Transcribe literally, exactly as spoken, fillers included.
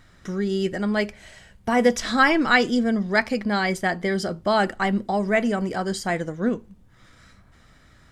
breathe. And I'm like, by the time I even recognize that there's a bug, I'm already on the other side of the room.